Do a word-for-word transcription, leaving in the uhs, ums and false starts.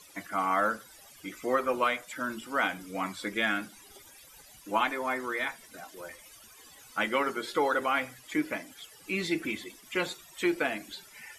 a car before the light turns red once again. Why do I react that way? I go to the store to buy two things. Easy peasy, just two things.